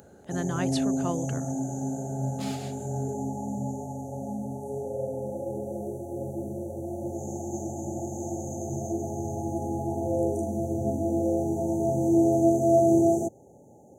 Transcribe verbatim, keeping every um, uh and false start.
and the nights were colder.